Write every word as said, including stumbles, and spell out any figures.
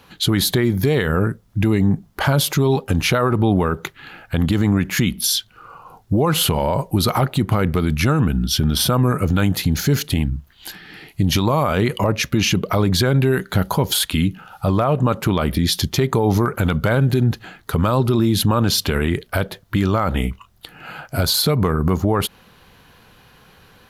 So he stayed there doing pastoral and charitable work and giving retreats. Warsaw was occupied by the Germans in the summer of nineteen fifteen. In July, Archbishop Alexander Kakowski allowed Matulaitis to take over an abandoned Camaldolese monastery at Bielany, a suburb of Warsaw.